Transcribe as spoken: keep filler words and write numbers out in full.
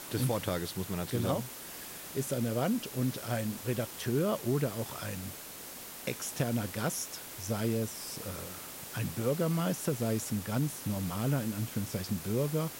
Des Vortages, muss man dazu genau, sagen. Ist an der Wand und ein Redakteur oder auch ein externer Gast, sei es äh, ein Bürgermeister, sei es ein ganz normaler, in Anführungszeichen, Bürger